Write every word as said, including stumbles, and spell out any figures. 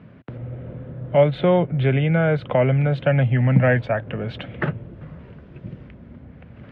Also, Jelena is columnist and a human rights activist.